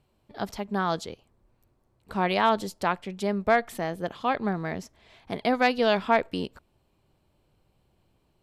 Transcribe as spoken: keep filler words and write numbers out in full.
of technology. Cardiologist Doctor Jim Burke says that heart murmurs and irregular heartbeat